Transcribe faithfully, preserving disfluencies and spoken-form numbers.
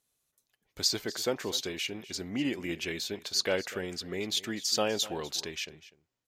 Pacific Central Station is immediately adjacent to SkyTrain's Main Street Science World station.